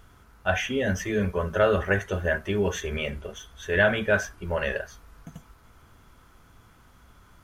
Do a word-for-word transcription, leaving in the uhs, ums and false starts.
Allí han sido encontrados restos de antiguos cimientos, cerámicas y monedas.